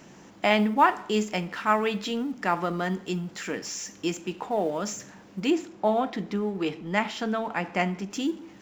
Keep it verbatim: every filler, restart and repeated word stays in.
And what is encouraging government interest is because this all to do with national identity,